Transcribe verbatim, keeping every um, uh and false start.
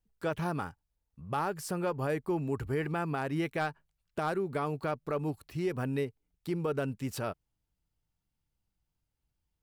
कथामा बाघसँग भएको मुठभेडमा मारिएका तारु गाउँका प्रमुख थिए भन्ने किंवदन्ती छ।